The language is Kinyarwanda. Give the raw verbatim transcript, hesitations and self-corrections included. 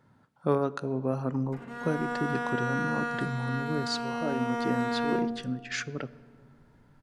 Aba bagabo bahanwa kuko hari itegeko rihana buri muntu wese wahaye mugenzi we ikintu gishobora